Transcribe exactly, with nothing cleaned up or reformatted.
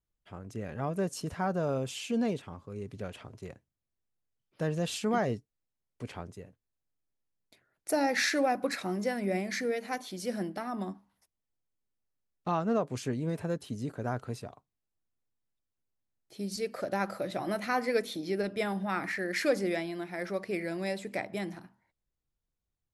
常见，然后在其他的室内场合也比较常见，但是在室外不常见。在室外不常见的原因是因为它体积很大吗？啊，那倒不是，因为它的体积可大可小。体积可大可小，那它这个体积的变化是设计原因呢，还是说可以人为的去改变它？